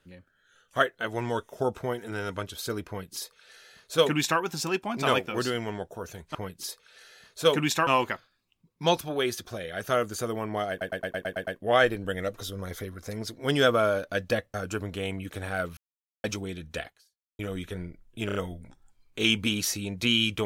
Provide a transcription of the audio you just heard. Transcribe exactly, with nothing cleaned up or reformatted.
game. All right, I have one more core point and then a bunch of silly points. So could we start with the silly points? No, I like those. We're doing one more core thing. Points. So could we start? Oh, okay. Multiple ways to play. I thought of this other one. Why I, I, I, I, why I didn't bring it up because it was one of my favorite things. When you have a, a deck-driven uh, game, you can have graduated decks. You know, you can, you know, A, B, C, and D. Don't